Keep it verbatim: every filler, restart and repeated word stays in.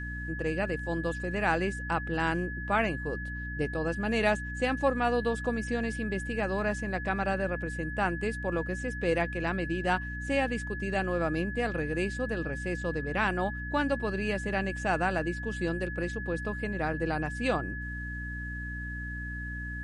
entrega de fondos federales a Planned Parenthood. De todas maneras, se han formado dos comisiones investigadoras en la Cámara de Representantes, por lo que se espera que la medida sea discutida nuevamente al regreso del receso de verano, cuando podría ser anexada a la discusión del presupuesto general de la nación.